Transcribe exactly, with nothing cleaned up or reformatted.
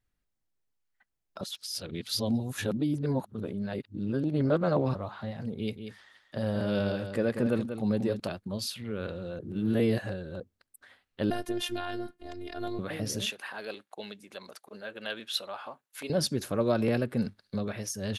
السبيل صاموفشا بإيدي مقبلين للي ما بنا وراها يعني إيه. آه كده كده الكوميديا بتاعت مصر آه اللي هي اللي هتمشي معانا. يعني انا ما بحسش الحاجه الكوميدي لما تكون اجنبي بصراحه، في ناس بيتفرجوا عليها لكن ما بحسهاش